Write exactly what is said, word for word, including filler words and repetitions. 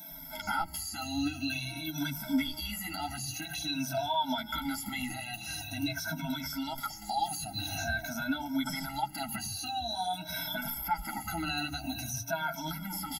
Absolutely. With the easing of restrictions, oh my goodness me, the, the next couple of weeks look awesome. Because uh, I know we've been in lockdown for so long, and the fact that we're coming out of it, we can start living some